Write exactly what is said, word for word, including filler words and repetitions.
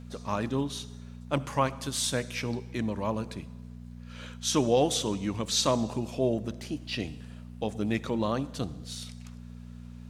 to idols and practice sexual immorality. So also you have some who hold the teaching of the Nicolaitans.